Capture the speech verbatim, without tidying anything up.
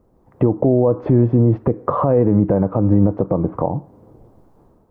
旅行は中止にして帰るみたいな感じになっちゃったんですか？